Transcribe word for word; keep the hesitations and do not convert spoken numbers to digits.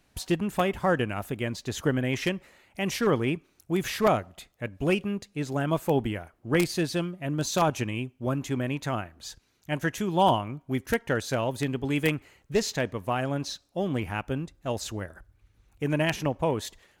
didn't fight hard enough against discrimination, and surely we've shrugged at blatant Islamophobia, racism, and misogyny one too many times. And for too long, we've tricked ourselves into believing this type of violence only happened elsewhere. In the National Post,